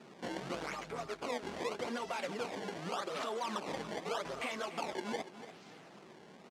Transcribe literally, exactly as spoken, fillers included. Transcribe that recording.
Brother, can't nobody know. So I'm a brother, can't nobody know.